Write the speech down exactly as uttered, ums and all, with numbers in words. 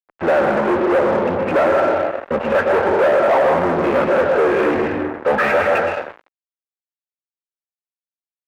La haute classe, on s'accorda à emmener un passager dans chaque